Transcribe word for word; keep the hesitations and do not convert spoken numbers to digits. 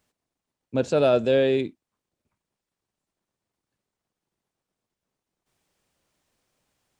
Marcela, they